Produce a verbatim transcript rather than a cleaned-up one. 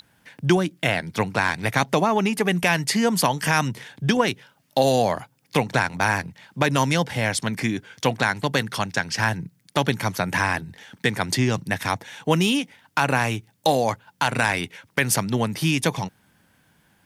ด้วย and ตรงกลางนะครับแต่ว่าวันนี้จะเป็นการเชื่อมสองคำด้วย or ตรงกลางบ้าง binomial pairs มันคือตรงกลางต้องเป็น conjunction ต้องเป็นคำสันธานเป็นคำเชื่อมนะครับวันนี้อะไร or อะไรเป็นสำนวนที่เจ้าของ